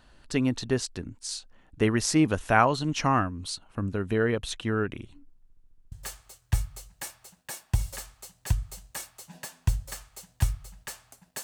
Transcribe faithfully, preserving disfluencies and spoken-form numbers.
into distance, they receive a thousand charms from their very obscurity.